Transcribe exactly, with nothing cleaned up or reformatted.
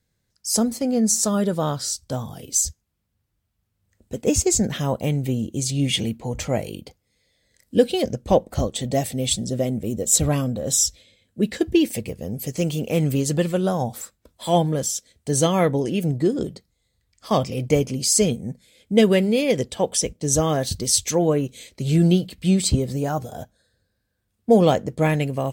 Something inside of us dies. But this isn't how envy is usually portrayed. Looking at the pop culture definitions of envy that surround us, we could be forgiven for thinking envy is a bit of a laugh, harmless, desirable, even good. Hardly a deadly sin, nowhere near the toxic desire to destroy the unique beauty of the other. More like the branding of our